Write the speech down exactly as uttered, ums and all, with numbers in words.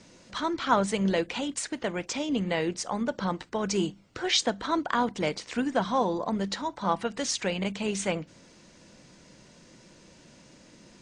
Pump housing locates with the retaining nodes on the pump body. Push the pump outlet through the hole on the top half of the strainer casing.